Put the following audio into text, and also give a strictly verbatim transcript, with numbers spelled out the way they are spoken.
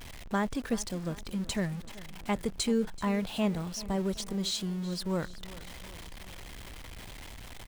Monte Cristo looked, in turn, at the two iron handles by which the machine was worked.